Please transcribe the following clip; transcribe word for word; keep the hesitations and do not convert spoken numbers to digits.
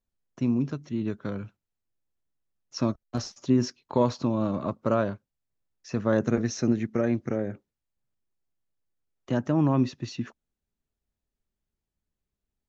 Tem muita trilha, cara. São as trilhas que costam a, a praia. Você vai atravessando de praia em praia. Tem até um nome específico.